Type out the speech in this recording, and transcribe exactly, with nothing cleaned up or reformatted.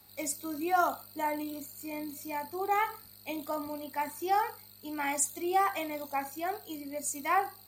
Estudió la licenciatura en Comunicación y maestría en Educación y Diversidad